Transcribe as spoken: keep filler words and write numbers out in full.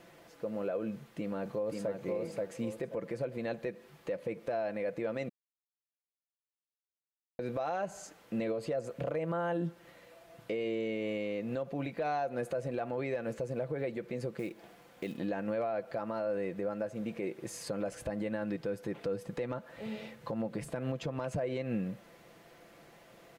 Es como la última cosa, última que cosa existe, cosa. Porque eso al final te, te afecta negativamente. Entonces vas, negocias re mal, eh, no publicas, no estás en la movida, no estás en la juega, y yo pienso que el, la nueva camada de, de bandas indie, que son las que están llenando y todo este, todo este tema, uh-huh. como que están mucho más ahí en...